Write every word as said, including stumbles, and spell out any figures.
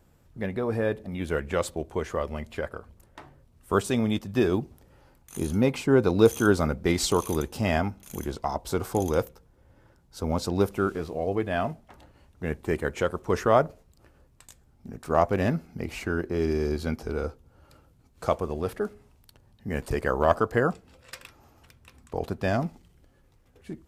we're going to go ahead and use our adjustable pushrod length checker. First thing we need to do is make sure the lifter is on the base circle of the cam, which is opposite of full lift. So once the lifter is all the way down, we're going to take our checker pushrod, I'm going to drop it in, make sure it is into the cup of the lifter. We're going to take our rocker pair, bolt it down.